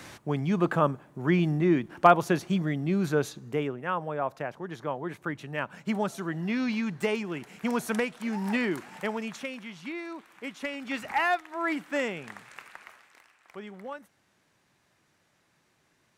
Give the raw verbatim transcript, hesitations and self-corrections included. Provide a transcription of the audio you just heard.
when you become renewed. The Bible says he renews us daily. Now I'm way off task. We're just going. We're just preaching now. He wants to renew you daily. He wants to make you new. And when he changes you, it changes everything. But he wants